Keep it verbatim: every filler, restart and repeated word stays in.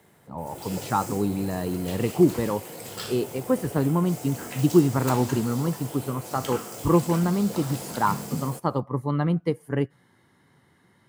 ho cominciato il il recupero e e questo è stato il momento in di cui vi parlavo prima, il momento in cui sono stato profondamente distratto, sono stato profondamente fre